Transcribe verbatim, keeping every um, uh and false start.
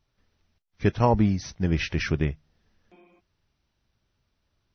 کتابی است نوشته شده.